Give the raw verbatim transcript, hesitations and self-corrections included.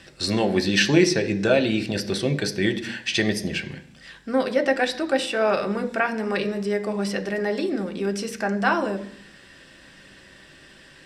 знову зійшлися і далі їхні стосунки стають ще міцнішими. Ну, є така штука, що ми прагнемо іноді якогось адреналіну, і оці скандали